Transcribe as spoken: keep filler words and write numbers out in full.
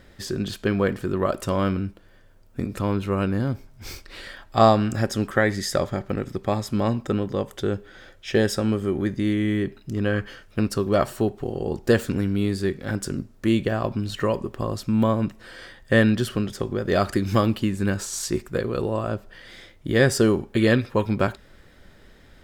And just been waiting for the right time, and I think the time's right now. um, had some crazy stuff happen over the past month, and I'd love to share some of it with you. You know, I'm going to talk about football, definitely music, and some big albums dropped the past month, and just wanted to talk about the Arctic Monkeys and how sick they were live. Yeah, so again, welcome back.